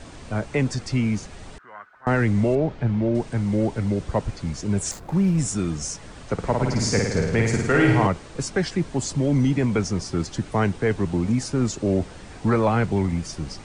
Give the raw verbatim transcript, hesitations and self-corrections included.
uh, entities who are acquiring more and more and more and more properties, and it squeezes the property sector. It makes it very hard, especially for small, medium businesses, to find favorable leases or reliable leases.